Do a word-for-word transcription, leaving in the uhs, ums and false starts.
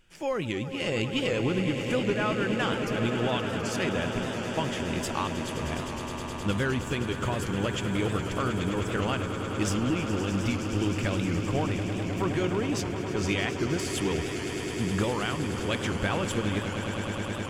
For you, yeah, yeah, whether you filled it out or not. I mean, the law doesn't say that, but functionally it's obvious what happened. And the very thing that caused an election to be overturned in North Carolina is legal in deep blue California for good reason, because the activists will go around and collect your ballots whether you